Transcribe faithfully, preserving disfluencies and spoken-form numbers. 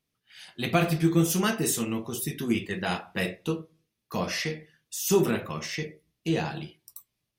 Le parti più consumate sono costituite da petto, cosce, sovracosce e ali.